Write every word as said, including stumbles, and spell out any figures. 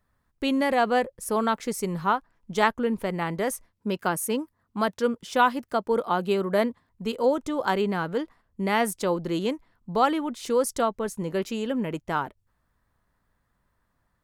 பின்னர் அவர் Sonakshi Sinha, Jacqueline Fernandez, மிகா சிங் மற்றும் ஷாஹித் கபூர் ஆகியோருடன் தி ஓ டூ அரினாவில் நாஸ் சவுத்ரியின் பாலிவுட் ஷோஸ்டாப்பர்ஸ் நிகழ்ச்சியிலும் நடித்தார்.